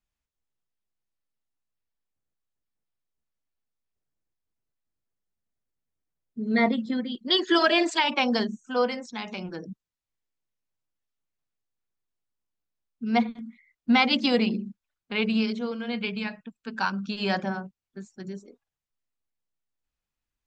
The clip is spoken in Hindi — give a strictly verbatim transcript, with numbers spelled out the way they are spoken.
मैरी क्यूरी नहीं, फ्लोरेंस नाइटेंगल, फ्लोरेंस नाइटेंगल। मै, मैरी क्यूरी, रेडिए जो उन्होंने रेडियो एक्टिव पे काम किया था, इस वजह से।